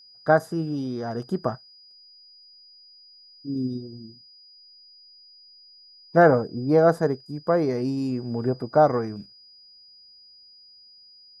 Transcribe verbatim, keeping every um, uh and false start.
casi Arequipa. Y claro, y llegas a Arequipa y ahí murió tu carro. Y